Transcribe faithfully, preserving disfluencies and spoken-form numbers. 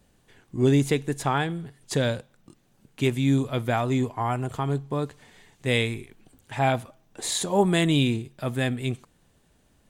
really take the time to give you a value on a comic book. They have so many of them in